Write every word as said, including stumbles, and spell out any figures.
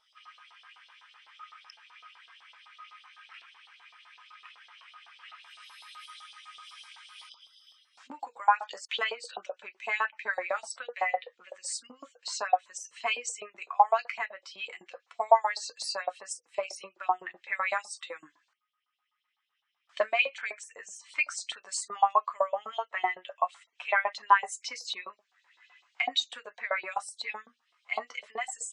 Fukugraft is placed on the prepared periosteal bed with a smooth surface facing the oral cavity and the porous surface facing bone and periosteum. The matrix is fixed to the small coronal band of keratinized tissue and to the periosteum, and if necessary,